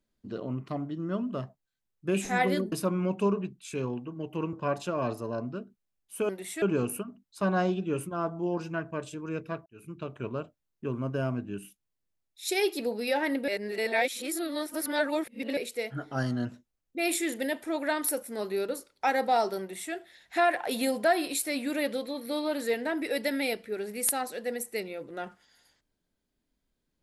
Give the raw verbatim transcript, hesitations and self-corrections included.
de onu tam bilmiyorum da. beş yüz Her dolar yıl mesela motoru bir şey oldu. Motorun parça arızalandı. düşün. Söylüyorsun. Sanayiye gidiyorsun. Abi bu orijinal parçayı buraya tak diyorsun. Takıyorlar. Yoluna devam ediyorsun. Şey gibi bu ya hani böyle şeyiz ondan sonra işte Aynen. beş yüz bine program satın alıyoruz. Araba aldığını düşün. Her yılda işte euro ya da dolar üzerinden bir ödeme yapıyoruz. Lisans ödemesi deniyor buna.